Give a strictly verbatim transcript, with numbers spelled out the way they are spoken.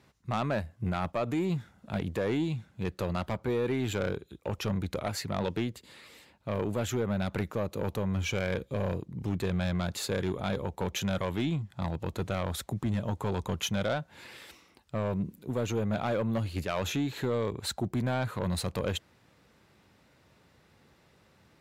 Máme nápady a idei, je to na papieri, že o čom by to asi malo byť. Uvažujeme napríklad o tom, že budeme mať sériu aj o Kočnerovi, alebo teda o skupine okolo Kočnera. Uvažujeme aj o mnohých ďalších skupinách, ono sa to ešte